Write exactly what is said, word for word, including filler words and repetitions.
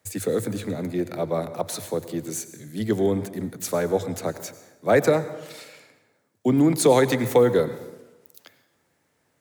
was die Veröffentlichung angeht, aber ab sofort geht es wie gewohnt im Zwei-Wochen-Takt weiter. Und nun zur heutigen Folge.